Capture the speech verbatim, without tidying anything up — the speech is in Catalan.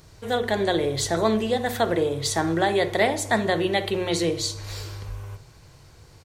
Del Candeler, segon dia de febrer, Sant Blai a tres, endevina quin mes és.